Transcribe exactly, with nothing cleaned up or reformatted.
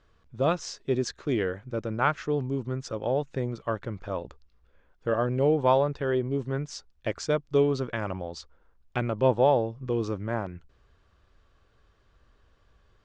Thus it is clear that the natural movements of all things are compelled. There are no voluntary movements except those of animals, and above all those of man.